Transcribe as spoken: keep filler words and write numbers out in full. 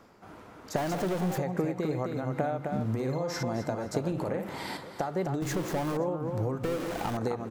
চায়নাতে যখন ফ্যাক্টরিতে এই হট গানটা বের হওয়ার সময় তারা চেকিং করে, তাদের দুইশো পনেরো ভোল্টের আমাদের